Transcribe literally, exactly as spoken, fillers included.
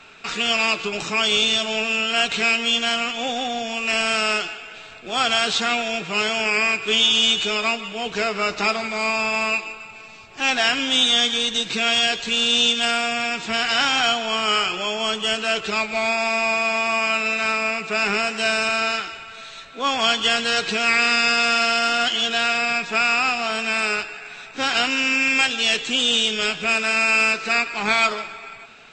الآخرة خير لك من الأولى ولسوف يعطيك ربك فترضى ألم يجدك يتيما فآوى ووجدك ضالا فهدى ووجدك عائلا فأغنى فأما اليتيم فلا تقهر